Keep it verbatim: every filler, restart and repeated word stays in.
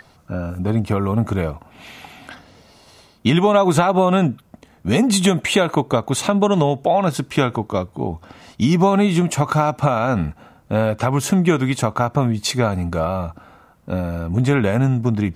어, 내린 결론은 그래요. 일 번하고 사 번은 왠지 좀 피할 것 같고 삼 번은 너무 뻔해서 피할 것 같고 이 번이 좀 적합한 에, 답을 숨겨두기 적합한 위치가 아닌가 에, 문제를 내는 분들이